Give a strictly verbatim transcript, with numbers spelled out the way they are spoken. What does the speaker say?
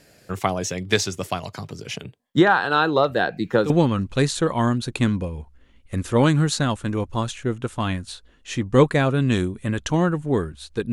and finally saying, this is the final composition. Yeah, and I love that because the woman placed her arms akimbo, and throwing herself into a posture of defiance, she broke out anew in a torrent of words that